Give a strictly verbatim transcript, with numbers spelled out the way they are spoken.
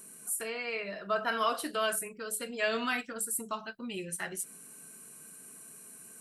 Você botar no outdoor, assim, que você me ama e que você se importa comigo, sabe?